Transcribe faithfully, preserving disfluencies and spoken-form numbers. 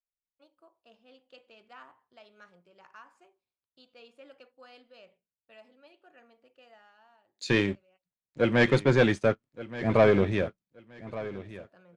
es el que te da la imagen, te la hace y te dice lo que puede ver, pero es el médico realmente que da lo que Sí, se ve. el médico especialista El médico en radiología, especialista, el médico en especialista. radiología. Exactamente.